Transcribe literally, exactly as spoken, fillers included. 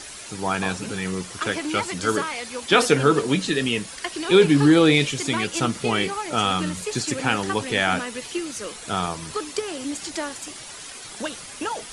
The line hasn't been able to protect Justin Herbert. Justin Herbert, we should, I mean, it would be really interesting at some point um, just to kind of look at... Um, Good day, Mister Darcy. Wait, no!